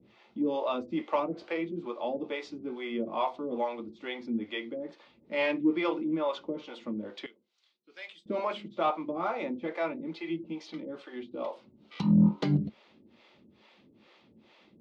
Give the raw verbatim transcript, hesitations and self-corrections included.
You'll uh, see products pages with all the bases that we offer, along with the strings and the gig bags, and you'll be able to email us questions from there too. So thank you so much for stopping by, and check out an M T D Kingston Air for yourself.